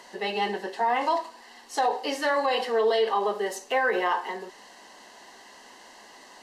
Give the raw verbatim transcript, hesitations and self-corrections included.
the big end of the triangle. So is there a way to relate all of this area and the